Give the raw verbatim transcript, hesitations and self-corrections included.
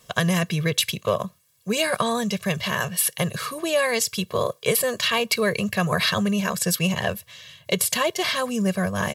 unhappy rich people. We are all on different paths, and who we are as people isn't tied to our income or how many houses we have. It's tied to how we live our lives.